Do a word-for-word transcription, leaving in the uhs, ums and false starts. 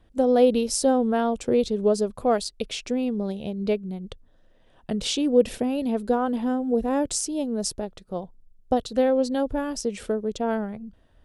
The lady so maltreated was of course extremely indignant, and she would fain have gone home without seeing the spectacle, but there was no passage for retiring.